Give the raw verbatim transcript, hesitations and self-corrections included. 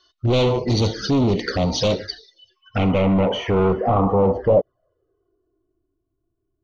Love is a fluid concept, and I'm not sure if androids get